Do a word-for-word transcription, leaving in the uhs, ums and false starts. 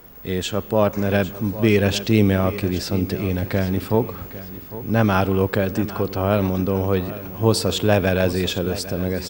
és a partnere Béres Tíme, aki viszont énekelni fog. Nem árulok el titkot, ha elmondom, hogy hosszas levelezés előzte meg ezt